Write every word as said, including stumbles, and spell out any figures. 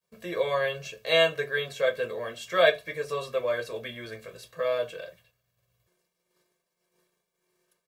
the orange, and the green striped and orange striped, because those are the wires that we'll be using for this project.